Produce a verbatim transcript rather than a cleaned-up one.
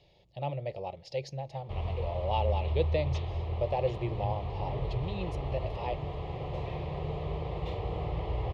And I'm going to make a lot of mistakes in that time, and I'm going to do a lot, a lot of good things, but that is the long haul, which means that if I